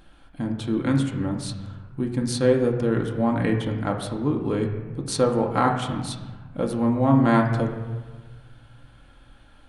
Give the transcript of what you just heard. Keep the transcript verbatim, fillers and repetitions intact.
and two instruments, we can say that there is one agent absolutely, but several actions, as when one man touches